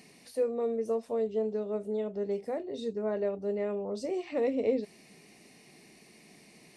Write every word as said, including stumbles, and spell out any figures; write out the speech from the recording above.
Justement, mes enfants, ils viennent de revenir de l'école, je dois leur donner à manger et je